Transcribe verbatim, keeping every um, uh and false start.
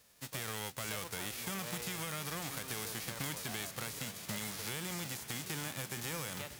первого полета. Еще на пути в аэродром хотелось ущипнуть себя и спросить, неужели мы действительно это делаем?